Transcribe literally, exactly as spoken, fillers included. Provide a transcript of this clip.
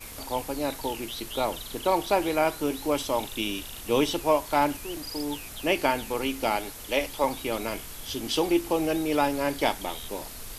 ของพยาธิโควิด สิบเก้า จะต้องใช้เวลาเกินกว่าสองปีโดยเฉพาะการฟื้นฟูในการบริการและท่องเที่ยวนั้นซึ่งสงฤทธิ์ผลนั้นมีรายงานจากบางกอก